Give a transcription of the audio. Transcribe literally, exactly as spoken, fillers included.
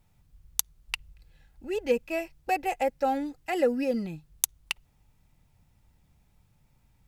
wuiɖekɛ kpeɖe etɔ̃ ŋu ele wuiene.